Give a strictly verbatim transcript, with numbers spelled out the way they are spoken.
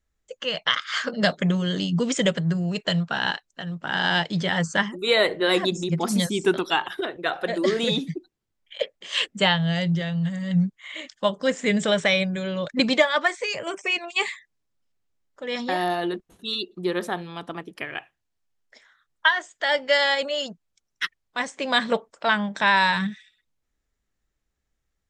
Itu kayak ah nggak peduli, gue bisa dapat duit tanpa tanpa ijazah. Dia lagi di Gitu posisi itu nyesel. tuh Kak, nggak peduli. Jangan, jangan. Fokusin, selesain dulu. Di bidang apa sih Lutfi ininya kuliahnya? Eh, Lutfi jurusan matematika Kak. Astaga, ini pasti makhluk langka.